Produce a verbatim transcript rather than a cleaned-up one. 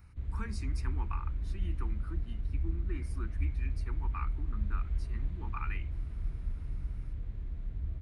宽型前握把是一种可以提供类似垂直前握把功能的前握把类。